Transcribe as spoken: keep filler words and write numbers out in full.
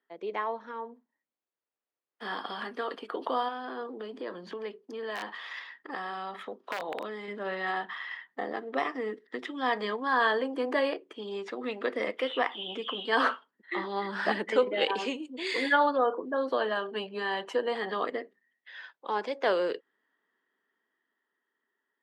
Là đi đâu hông? À, ở Hà Nội thì cũng có mấy điểm du lịch như là, à, phố cổ này, rồi, à, à, Lăng Bác này. Nói chung là nếu mà Linh đến đây ấy, thì chúng mình có thể kết bạn đi cùng nhau. Ờ, Tại vì, thú à, vị. cũng lâu rồi, cũng lâu rồi là mình, à, chưa lên Hà Nội đấy. Ờ, thế từ